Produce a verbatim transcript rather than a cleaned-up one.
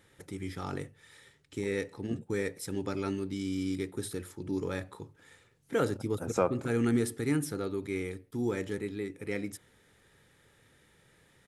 artificiale, che comunque stiamo parlando di che questo è il futuro, ecco. Però se ti posso raccontare Esatto. una mia esperienza, dato che tu hai già re- realizzato